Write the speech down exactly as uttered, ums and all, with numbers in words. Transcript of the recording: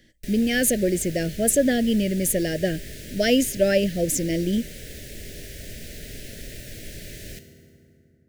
ವಿನ್ಯಾಸಗೊಳಿಸಿದ ಹೊಸದಾಗಿ ನಿರ್ಮಿಸಲಾದ ವೈಸ್ ರಾಯ್ ಹೌಸಿನಲ್ಲಿ